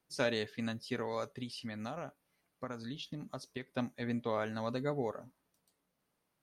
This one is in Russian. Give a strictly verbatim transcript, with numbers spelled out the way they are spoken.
Швейцария финансировала три семинара по различным аспектам эвентуального договора.